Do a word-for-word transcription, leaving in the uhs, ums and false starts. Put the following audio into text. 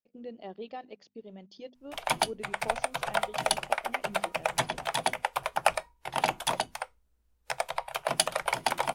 ansteckenden Erregern experimentiert wird, wurde die Forschungseinrichtung auf einer Insel errichtet.